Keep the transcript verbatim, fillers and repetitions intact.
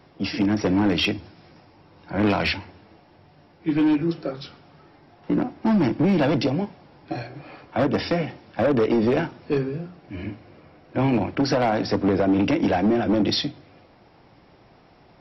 Il finance seulement les jeunes, avec l'argent. Il venait d'où cet argent? Non, non, mais lui, il avait diamant. Ah, oui. Avec des fer, avec des E V A. E V A. Mmh. Donc, bon, tout ça là, c'est pour les Américains, il a mis la main dessus.